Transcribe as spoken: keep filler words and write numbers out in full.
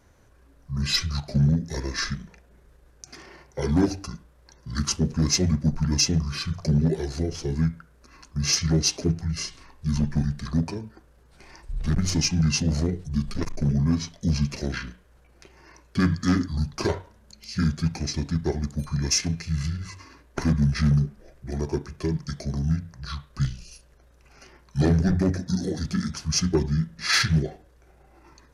le sud du Congo à la Chine. Alors que l'expropriation des populations du sud Congo avance avec le silence complice des autorités locales, Denis Sassou Nguesso vend des terres congolaises aux étrangers. Tel est le cas qui a été constaté par les populations qui vivent près de Njénou, dans la capitale économique du pays. Nombreux d'entre eux ont été expulsés par des Chinois.